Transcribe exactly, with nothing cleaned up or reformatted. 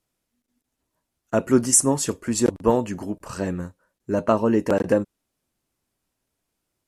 (Applaudissements sur plusieurs bancs du groupe R E M.) La parole est à Madame